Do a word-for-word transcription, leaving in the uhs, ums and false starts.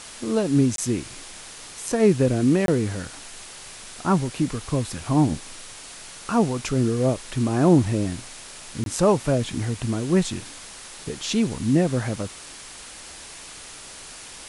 Let me see. Say that I marry her. I will keep her close at home. I will train her up to my own hand, and so fashion her to my wishes that she will never have a